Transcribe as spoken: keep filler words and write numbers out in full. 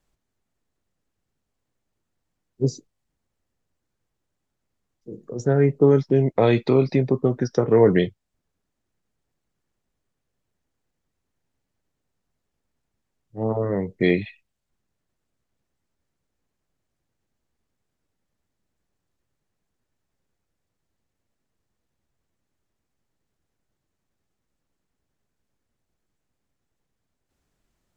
Pues, o sea, ahí todo el tiempo, ahí todo el tiempo tengo que estar revolviendo. Ah, ok.